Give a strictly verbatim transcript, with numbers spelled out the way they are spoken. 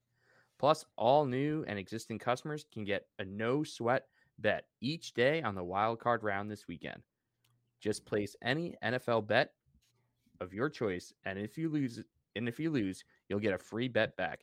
Plus, all new and existing customers can get a no-sweat bet each day on the wild card round this weekend. Just place any N F L bet of your choice, and if you lose, and if you lose, you'll get a free bet back.